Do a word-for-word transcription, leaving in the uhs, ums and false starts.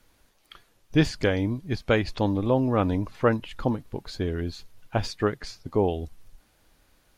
This game is based on the long-running French comic book series Asterix the Gaul.